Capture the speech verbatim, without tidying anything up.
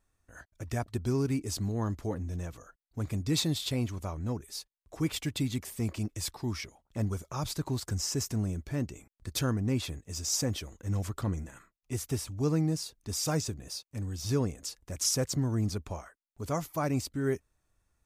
Adaptability is more important than ever. When conditions change without notice, quick strategic thinking is crucial. And with obstacles consistently impending, determination is essential in overcoming them. It's this willingness, decisiveness, and resilience that sets Marines apart. With our fighting spirit,